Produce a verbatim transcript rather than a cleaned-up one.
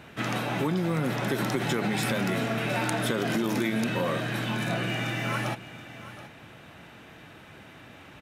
When you want to take a picture of me standing inside a building or